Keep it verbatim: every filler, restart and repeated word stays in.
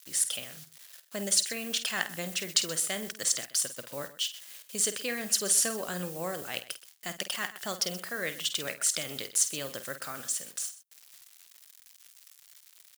use can. When the strange cat ventured to ascend the steps of the porch, his appearance was so unwarlike that the cat felt encouraged to extend its field of reconnaissance.